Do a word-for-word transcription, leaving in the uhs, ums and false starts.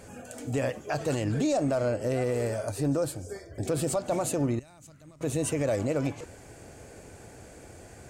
de, hasta en el día andar eh, haciendo eso. Entonces falta más seguridad, falta más presencia de carabineros aquí.